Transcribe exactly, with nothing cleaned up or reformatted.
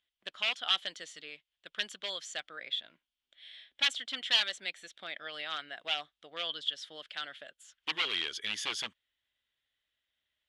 The call to authenticity, the principle of separation. Pastor Tim Travis makes this point early on that, well, the world is just full of counterfeits. It really is, and he says something